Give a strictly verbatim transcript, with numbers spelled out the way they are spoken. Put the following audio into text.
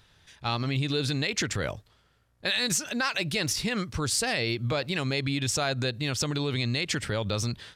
Um, I mean, he lives in Nature Trail. And it's not against him per se, but, you know, maybe you decide that, you know, somebody living in Nature Trail doesn't